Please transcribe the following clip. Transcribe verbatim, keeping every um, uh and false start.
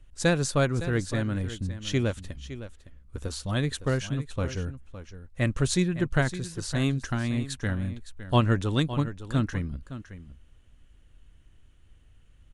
Satisfied with her examination, she left him with a slight expression of pleasure and proceeded to practice the same trying experiment on her delinquent countryman.